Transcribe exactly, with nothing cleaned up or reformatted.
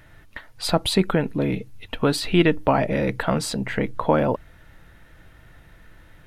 Subsequently, it was heated by a concentric coil.